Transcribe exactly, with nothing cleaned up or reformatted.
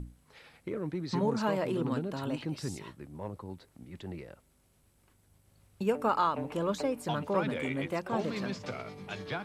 Murhaaja ilmoittaa lehdessä. Joka aamu kello seitsemän kolmekymmentä ja kahdeksan.